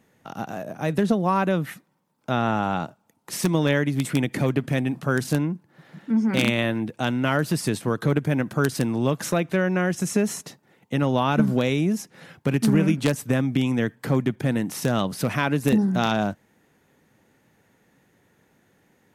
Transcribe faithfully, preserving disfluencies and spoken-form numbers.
uh, I, there's a lot of uh, similarities between a codependent person mm-hmm. and a narcissist, where a codependent person looks like they're a narcissist in a lot mm-hmm. of ways, but it's mm-hmm. really just them being their codependent selves. So how does it... Mm-hmm. Uh,